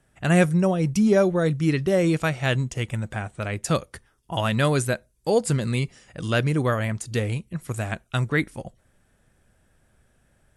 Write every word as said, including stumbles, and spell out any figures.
and I have no idea where I'd be today if I hadn't taken the path that I took. All I know is that ultimately, it led me to where I am today, and for that, I'm grateful.